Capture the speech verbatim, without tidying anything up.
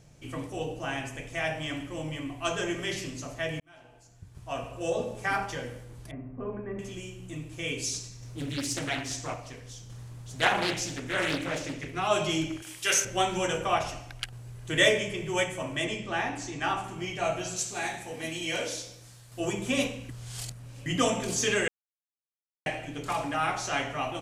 from coal plants, the cadmium, chromium, other emissions of heavy metals are all captured and permanently encased in these cement structures. So that makes it a very interesting technology. Just one word of caution. Today we can do it for many plants, enough to meet our business plan for many years, but we can't. We don't consider it to the carbon dioxide problem.